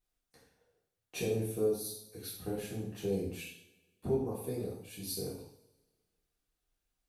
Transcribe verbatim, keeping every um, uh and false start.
Jennifer's expression changed. "Pull my finger," she said.